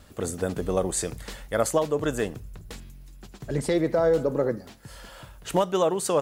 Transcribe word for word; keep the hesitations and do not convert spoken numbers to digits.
прэзідэнта Беларусі. Ярослав, добры дзень. Алексей, вітаю, добрага дня. Шмат беларусаў